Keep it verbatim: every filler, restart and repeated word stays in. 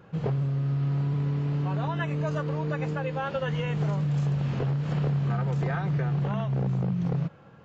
Madonna, che cosa brutta che sta arrivando da dietro. Una roba bianca? No.